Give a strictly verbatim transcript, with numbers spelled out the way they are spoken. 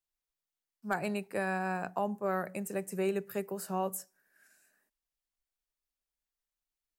waarin ik uh, amper intellectuele prikkels had.